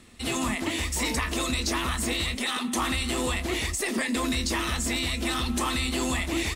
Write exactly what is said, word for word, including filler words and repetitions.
Sitaki unicharazie kila mtu anijue, sipendi unicharazie kila mtu anijue.